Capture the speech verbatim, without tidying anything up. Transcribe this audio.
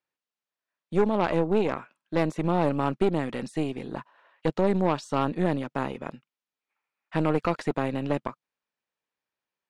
Jumala Euia lensi maailmaan pimeyden siivillä ja toi muassaan yön ja päivän. Hän oli kaksipäinen lepakko.